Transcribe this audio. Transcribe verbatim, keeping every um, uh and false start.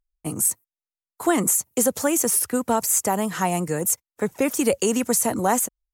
Quince is a place to scoop up stunning high-end goods for fifty to eighty percent less